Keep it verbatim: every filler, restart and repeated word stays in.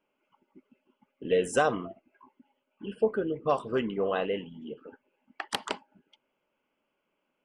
Les âmes, il faut que nous parvenions à les lire.